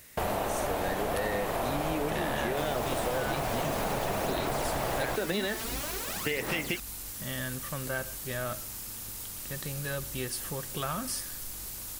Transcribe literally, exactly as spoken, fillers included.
Nossa, velho. É... E hoje em dia o pessoal tem tempo. É que também, né? Tem, tem, tem. And from that we are getting the P S four class.